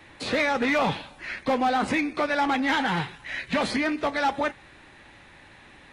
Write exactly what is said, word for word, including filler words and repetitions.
Sea Dios, como a las cinco de la mañana, yo siento que la puerta